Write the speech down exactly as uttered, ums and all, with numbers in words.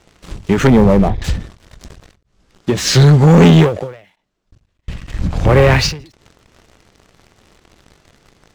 いうふうに思います。いや、すごいよ、これ。これ足。